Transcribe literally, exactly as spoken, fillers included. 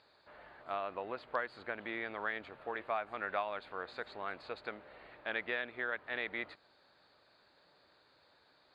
Uh, the list price is going to be in the range of forty-five hundred dollars for a six-line system. And again, here at N A B